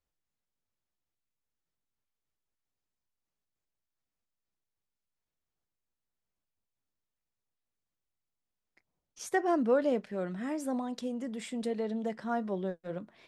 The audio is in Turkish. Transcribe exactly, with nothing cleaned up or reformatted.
İşte ben böyle yapıyorum. Her zaman kendi düşüncelerimde kayboluyorum.